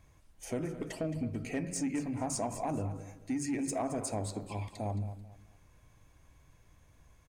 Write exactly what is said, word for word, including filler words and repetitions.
Völlig betrunken bekennt sie ihren Hass auf alle, die sie ins Arbeitshaus gebracht haben.